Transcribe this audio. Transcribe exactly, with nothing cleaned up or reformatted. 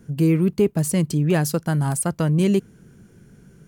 ga-erute pasentị iri asatọ na asatọ n'elekere